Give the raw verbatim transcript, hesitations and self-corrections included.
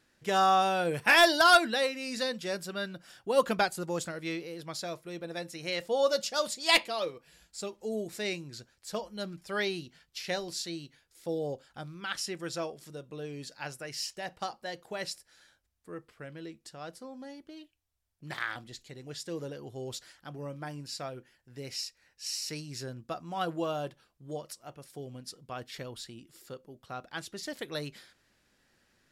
Go. Hello, ladies and gentlemen. Welcome back to the Voice Note Review. It is myself, Louis Beneventi, here for the Chelsea Echo. So all things Tottenham three, Chelsea four. A massive result for the Blues as they step up their quest for a Premier League title, maybe? Nah, I'm just kidding. We're still the little horse and will remain so this season. But my word, what a performance by Chelsea Football Club. And specifically,